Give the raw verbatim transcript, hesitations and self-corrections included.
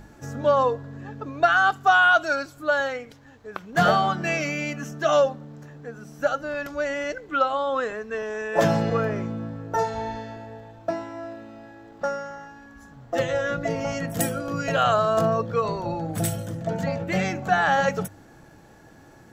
Smoke my father's flames. There's no need to stoke. There's a southern wind blowing this way. So damn me to it all go. These bags